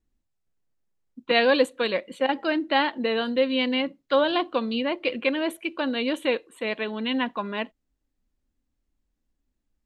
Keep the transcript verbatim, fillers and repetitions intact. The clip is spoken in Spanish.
Te hago el spoiler. Se da cuenta de dónde viene toda la comida. ¿Qué, qué no ves que cuando ellos se, se reúnen a comer